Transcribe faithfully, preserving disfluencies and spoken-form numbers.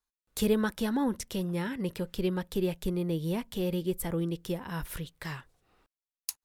Kĩrĩma kĩa Mount Kenya nĩkĩo kĩrĩma kĩrĩa kĩnene gĩa kerĩ gĩtarũ-inĩ kĩa Afrika.